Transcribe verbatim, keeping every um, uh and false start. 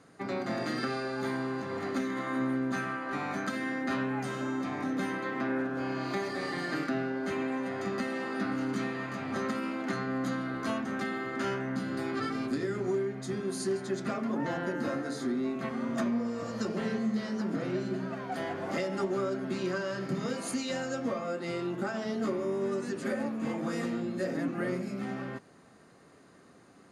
Two sisters come walking down the street. Oh, the wind and the rain. And the one behind puts the other one in, crying, oh, the dreadful wind and rain.